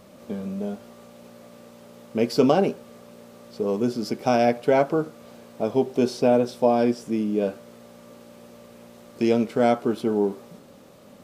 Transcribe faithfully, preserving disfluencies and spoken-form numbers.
and uh, make some money. So this is a kayak trapper. I hope this satisfies the uh, the young trappers who were